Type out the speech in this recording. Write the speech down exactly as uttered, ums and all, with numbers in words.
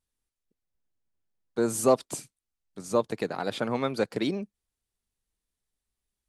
بالظبط. بالظبط كده، علشان هما مذاكرين.